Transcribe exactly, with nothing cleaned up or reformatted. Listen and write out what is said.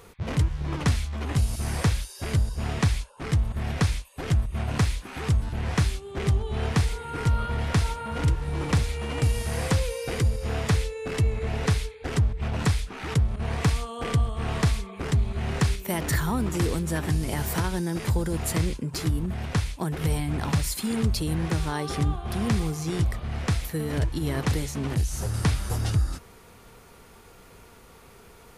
Vertrauen Sie unserem erfahrenen Produzententeam und wählen aus vielen Themenbereichen die Musik für Ihr Business.